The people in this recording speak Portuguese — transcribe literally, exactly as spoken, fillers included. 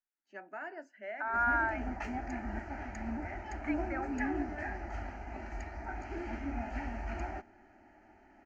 Tinha várias regras. Ai, tem que ter um